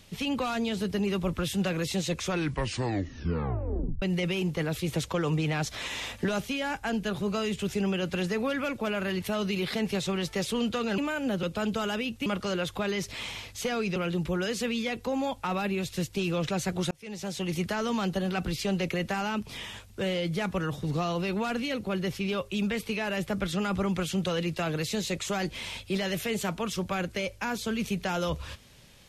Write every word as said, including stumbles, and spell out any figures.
Cinco años detenido por presunta agresión sexual el pasado de veinte en las fiestas colombinas. Lo hacía ante el juzgado de instrucción número tres de Huelva, el cual ha realizado diligencias sobre este asunto en el mandato tanto a la víctima, marco de las cuales se ha oído hablar de un pueblo de Sevilla, como a varios testigos. Las acusaciones han solicitado mantener la prisión decretada eh, ya por el juzgado de guardia, el cual decidió investigar a esta persona por un presunto delito de agresión sexual, y la defensa, por su parte, ha solicitado